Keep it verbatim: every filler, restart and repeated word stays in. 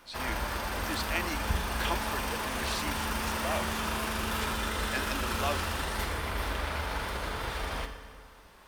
So you, if there's any comfort that we receive from his love, and, and the love